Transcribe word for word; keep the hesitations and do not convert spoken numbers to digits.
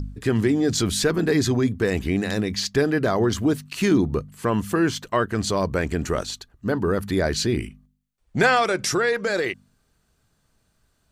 The convenience of seven days a week banking and extended hours with Cube from First Arkansas Bank and Trust. Member F D I C. Now to Trey Biddy.